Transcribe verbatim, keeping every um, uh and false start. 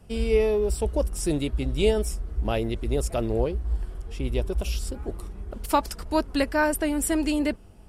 E socot că sunt independenți, mai independenți ca noi și de atât și se bucură. Faptul că pot pleca, asta e un semn de independență.